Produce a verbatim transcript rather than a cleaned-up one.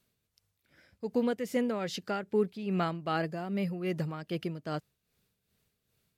हुकूमत सिंध और शिकारपुर की इमाम बारगाह में हुए धमाके के मुताबिक